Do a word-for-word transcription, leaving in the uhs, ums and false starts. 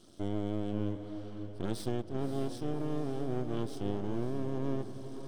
فستبصر ويبصرون